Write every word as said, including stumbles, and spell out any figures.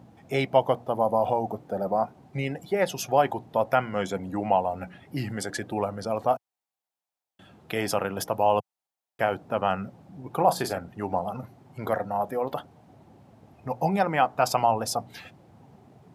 ei pakottavaa, vaan houkuttelevaa, niin Jeesus vaikuttaa tämmöisen Jumalan ihmiseksi tulemiselta keisarillista valtaa käyttävän klassisen Jumalan inkarnaatiolta. No ongelmia tässä mallissa.